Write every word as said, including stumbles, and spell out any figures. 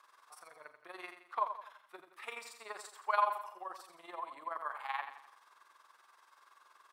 And they're going to cook the tastiest twelve course meal you ever had.